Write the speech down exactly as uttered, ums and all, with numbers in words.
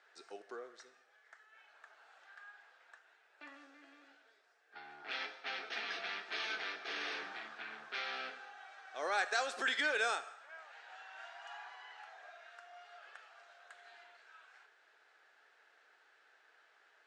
Is it Oprah or something? All right, that was pretty good, huh?